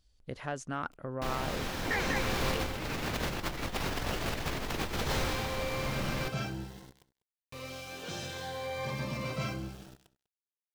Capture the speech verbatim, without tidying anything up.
It has not arrived.